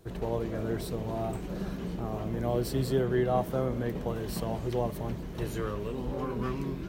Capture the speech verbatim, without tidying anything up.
well together, so uh, um, you know, it's easy to read off them and make plays, so it was a lot of fun. Is there a little more room